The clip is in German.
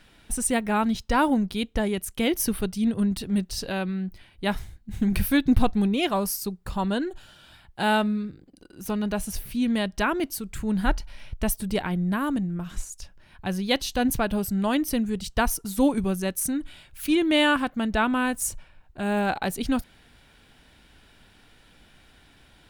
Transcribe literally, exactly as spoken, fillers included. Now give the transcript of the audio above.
dass es ja gar nicht darum geht, da jetzt Geld zu verdienen und mit ähm, ja, einem gefüllten Portemonnaie rauszukommen, ähm, sondern dass es viel mehr damit zu tun hat, dass du dir einen Namen machst. Also jetzt Stand zwanzig neunzehn würde ich das so übersetzen. Vielmehr hat man damals, äh, als ich noch